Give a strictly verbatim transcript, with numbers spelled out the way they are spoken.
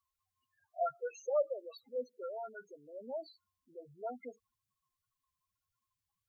A pesar de los pies que eran los de menos, los blancos